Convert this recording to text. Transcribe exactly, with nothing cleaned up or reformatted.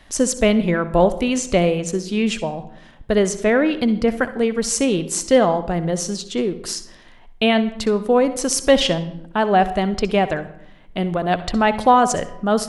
has been here both these days as usual, but is very indifferently received still by Missus Jewkes, and to avoid suspicion, I left them together, and went up to my closet most